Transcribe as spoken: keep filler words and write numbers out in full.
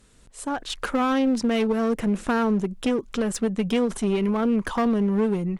Such crimes may well confound the guiltless with the guilty in one common ruin,